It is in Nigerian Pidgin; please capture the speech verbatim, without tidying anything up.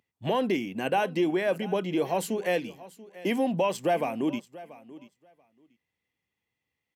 Monday, na that day where everybody dey hustle early. Even bus driver know the